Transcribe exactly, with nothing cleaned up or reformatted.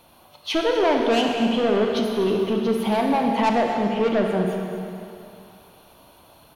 Children won't gain computer literacy if you just hand them tablet computers and